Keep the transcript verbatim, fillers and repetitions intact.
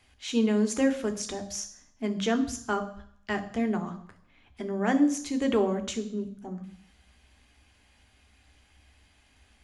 She knows their footsteps and jumps up at their knock and runs to the door to meet them.